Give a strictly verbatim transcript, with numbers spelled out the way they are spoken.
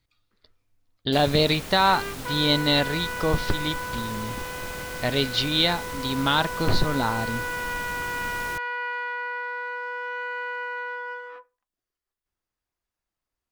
La verità di Enrico Filippini, regia di Marco Solari.